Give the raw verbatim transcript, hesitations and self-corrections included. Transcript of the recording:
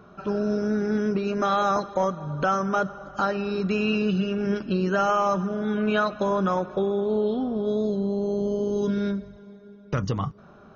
بما قدمت أيديهم إذا هم يقنطون। तर्जमा,